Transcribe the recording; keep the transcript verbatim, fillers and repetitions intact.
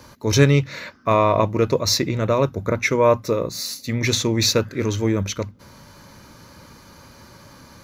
kořeny a, a bude to asi i nadále pokračovat. S tím může souviset i rozvoj například